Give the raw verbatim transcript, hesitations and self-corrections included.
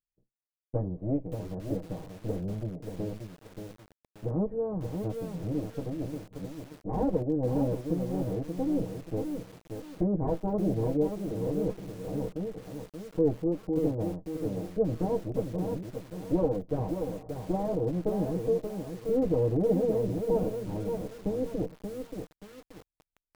本集给大家介绍电音力车。洋车和比力车的异名，老北京人认为新车为生命车。清朝高帝年间，国内很有风险，这车出现了更着急的声音，又叫嘉伦登洋车。一九零零年以后才有称呼。